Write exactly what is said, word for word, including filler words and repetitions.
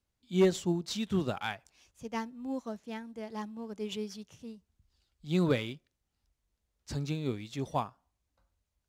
耶稣基督的爱。Cet amour vient de l'amour de Jésus-Christ. 因为曾经有一句话